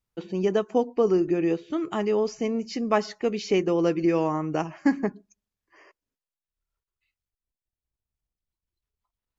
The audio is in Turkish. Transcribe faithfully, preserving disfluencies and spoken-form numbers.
ya da fok balığı görüyorsun. Hani o senin için başka bir şey de olabiliyor o anda.